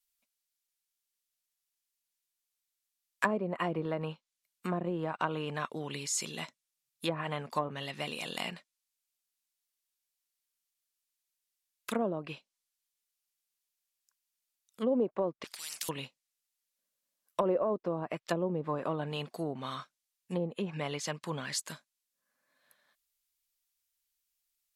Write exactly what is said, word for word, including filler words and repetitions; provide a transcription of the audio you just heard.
Äidin äidilleni, Maria Alina Uliissille ja hänen kolmelle veljelleen. Prologi. Lumi poltti kuin tuli. Oli outoa, että lumi voi olla niin kuumaa, niin ihmeellisen punaista.